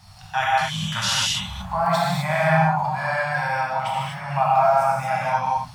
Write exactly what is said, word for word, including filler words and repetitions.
Aqui em Caxixi. Mas viemos, né, construir uma casa de